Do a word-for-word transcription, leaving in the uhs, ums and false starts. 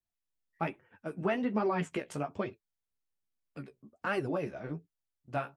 Like, when did my life get to that point? Either way, though, that